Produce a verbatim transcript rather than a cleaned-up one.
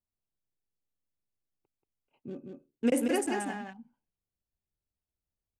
M- m- Me estresa.